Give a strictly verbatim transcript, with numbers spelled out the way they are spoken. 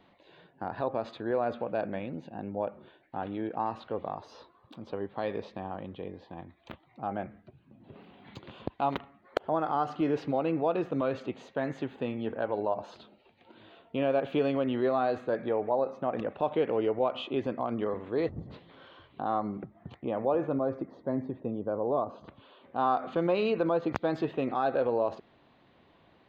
Uh, help us to realize what that means and what uh, you ask of us. And so we pray this now in Jesus' name. Amen. Um, I want to ask you this morning, what is the most expensive thing you've ever lost? You know that feeling when you realise that your wallet's not in your pocket or your watch isn't on your wrist? Um, you know, what is the most expensive thing you've ever lost? Uh, for me, the most expensive thing I've ever lost